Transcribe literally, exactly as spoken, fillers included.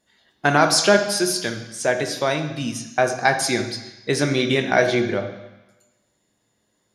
An abstract system satisfying these as axioms is a median algebra.